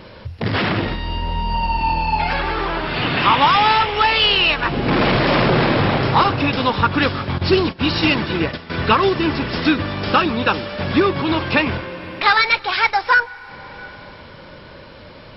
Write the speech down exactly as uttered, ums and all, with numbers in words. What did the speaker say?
パワーウェーブ。アーケードの迫力、ついに ピーシー エンジンへ。画廊伝説ツーだいにだん、優子の剣。買わなきゃハドソン。